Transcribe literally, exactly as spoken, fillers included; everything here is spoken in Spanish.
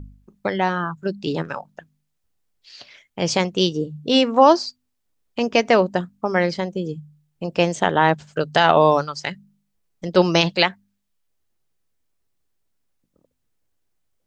Con la frutilla me gusta. El chantilly. ¿Y vos en qué te gusta comer el chantilly? ¿En qué ensalada de fruta o no sé? ¿En tu mezcla?